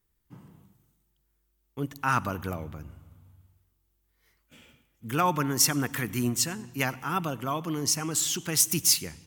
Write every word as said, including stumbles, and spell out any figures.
und Aberglauben. Glauben înseamnă credință, iar Aberglauben înseamnă superstiție.